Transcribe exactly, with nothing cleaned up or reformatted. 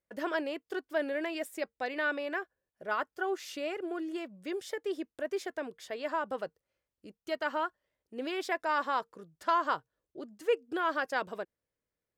अधमनेतृत्वनिर्णयस्य परिणामेन रात्रौ शेर् मूल्ये विंशतिः प्रतिशतं क्षयः अभवत् इत्यतः निवेशकाः क्रुद्धाः उद्विग्नाः च अभवन्।